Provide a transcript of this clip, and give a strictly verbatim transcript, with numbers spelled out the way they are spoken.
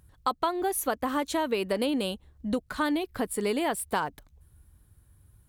अपंग स्वतःच्या वेदनेने दुःखाने खचलेले असतात.